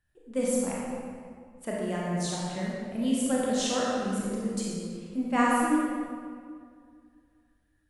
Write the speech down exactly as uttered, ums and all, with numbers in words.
"This way," said the young instructor, and he slipped a short piece into the tube and fastened it.